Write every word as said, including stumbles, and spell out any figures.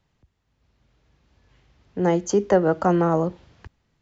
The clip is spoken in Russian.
найти тв каналы